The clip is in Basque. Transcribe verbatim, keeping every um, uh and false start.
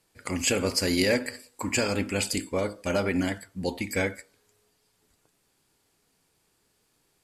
Kontserbatzaileak, kutsagarri plastikoak, parabenak, botikak...